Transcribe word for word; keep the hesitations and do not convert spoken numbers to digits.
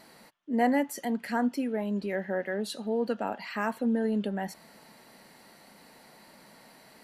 Nenets and Khanty reindeer herders hold about half a million domestic